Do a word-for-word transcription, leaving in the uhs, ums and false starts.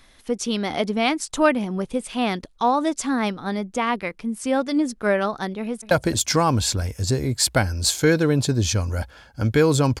Fatima advanced toward him with his hand all the time on a dagger concealed in his girdle under his... ...up its drama slate as it expands further into the genre and builds on